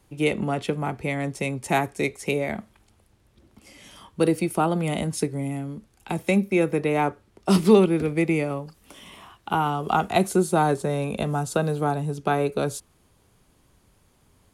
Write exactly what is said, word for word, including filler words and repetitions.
get much of my parenting tactics here. But if you follow me on Instagram, I think the other day I uploaded a video. Um, I'm exercising and my son is riding his bike. Or